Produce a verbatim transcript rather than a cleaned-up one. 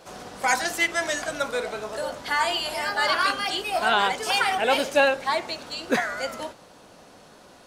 Fashion street में मिलता नब्बे रुपए का। तो हाय, ये है हमारे Pinky. Hello mister. Hi Pinky, let's go.